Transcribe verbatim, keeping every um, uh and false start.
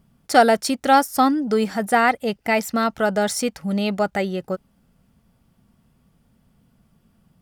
चलचित्र सन् दुई हजार एक्काइसमा प्रदर्शित हुने बताइएको